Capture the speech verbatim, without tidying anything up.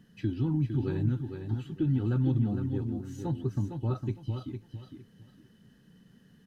Monsieur Jean-Louis Touraine, pour soutenir l'amendement numéro cent soixante-trois rectifié.